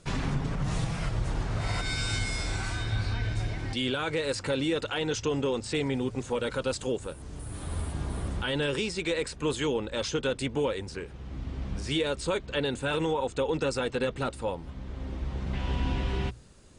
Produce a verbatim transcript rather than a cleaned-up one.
Die Lage eskaliert eine Stunde und zehn Minuten vor der Katastrophe. Eine riesige Explosion erschüttert die Bohrinsel. Sie erzeugt ein Inferno auf der Unterseite der Plattform.